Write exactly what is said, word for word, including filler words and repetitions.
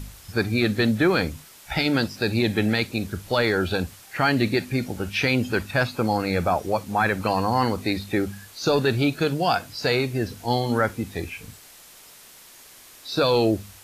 that he had been doing, payments that he had been making to players and trying to get people to change their testimony about what might have gone on with these two so that he could what? Save his own reputation. So